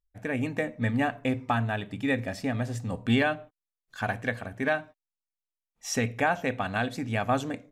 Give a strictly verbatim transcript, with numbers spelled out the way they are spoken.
χαρακτήρα γίνεται με μια επαναληπτική διαδικασία μέσα στην οποία χαρακτήρα-χαρακτήρα σε κάθε επανάληψη διαβάζουμε